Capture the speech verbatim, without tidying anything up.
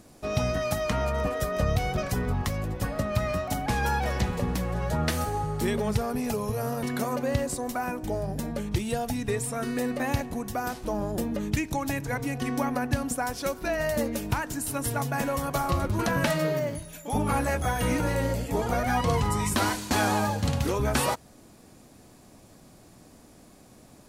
Te gon zami Laurent, camper son balcon. Il a envie de descendre, mais le bec coup de bâton. Il connaît très bien qui boit madame sa chauffée. À distance, la baille Laurent Barol pour l'aller. Pour m'aller pas arriver, pour pas n'avoir petit sac. Laurent